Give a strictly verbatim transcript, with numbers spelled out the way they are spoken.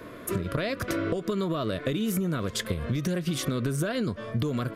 Цей проект опанували різні навички від графічного дизайну до маркетингу.